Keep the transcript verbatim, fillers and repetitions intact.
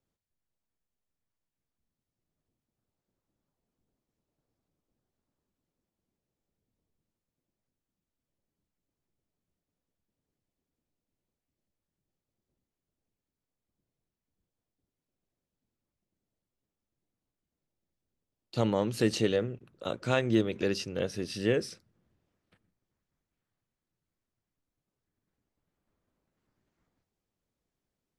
Tamam, seçelim. Ha, hangi yemekler içinden seçeceğiz?